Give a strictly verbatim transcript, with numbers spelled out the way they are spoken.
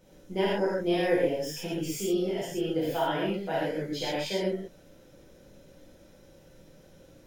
Network narratives can be seen as being defined by the projection